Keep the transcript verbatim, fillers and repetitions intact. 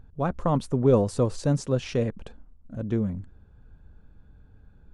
Why prompts the will so senseless shaped a doing?